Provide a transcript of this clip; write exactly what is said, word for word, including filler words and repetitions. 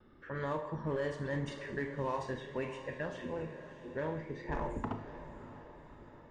From alcoholism and tuberculosis, which eventually ruined his health.